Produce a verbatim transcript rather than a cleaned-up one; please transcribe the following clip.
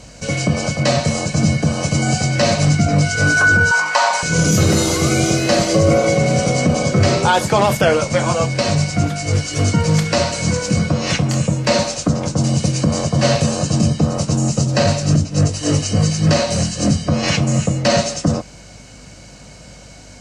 Ah, it's gone off there a little bit, hold on.